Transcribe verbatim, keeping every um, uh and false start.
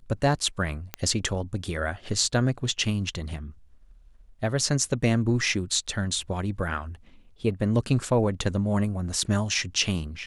But that spring, as he told Bagheera, his stomach was changed in him. Ever since the bamboo shoots turned spotty brown, he had been looking forward to the morning when the smell should change.